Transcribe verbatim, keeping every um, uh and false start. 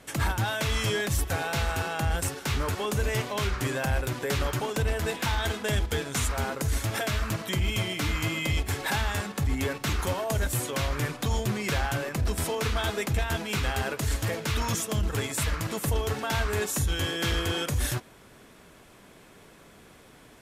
Ahí estás, no podré olvidarte, no podré dejar de pensar en ti, en ti, en tu corazón, en tu mirada, en tu forma de caminar, en tu sonrisa, en tu forma de ser.